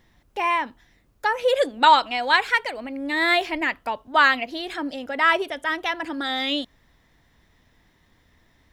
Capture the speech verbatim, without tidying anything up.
แก้มก็พี่ถึงบอกไงว่าถ้าเกิดว่ามันง่ายขนาดก๊อปวางนะพี่ทำเองก็ได้พี่จะจ้างแก้มมาทำไม